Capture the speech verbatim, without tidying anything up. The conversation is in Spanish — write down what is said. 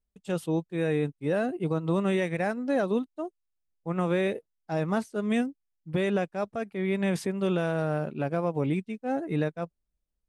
mucha su búsqueda de identidad y cuando uno ya es grande, adulto, uno ve, además también ve la capa que viene siendo la, la capa política y la capa